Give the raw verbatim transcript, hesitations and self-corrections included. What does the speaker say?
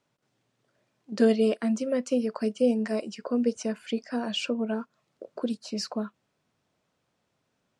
Dore andi mategeko agenga igikombe cy'Afurika ashobora gukurikizwa:.